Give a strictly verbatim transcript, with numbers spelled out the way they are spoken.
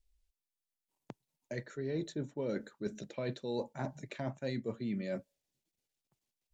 A creative work with the title At the Cafe Bohemia.